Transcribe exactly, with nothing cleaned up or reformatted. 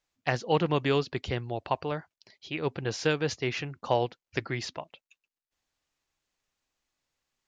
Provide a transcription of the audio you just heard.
As automobiles became more popular, he opened a service station called the Grease Spot.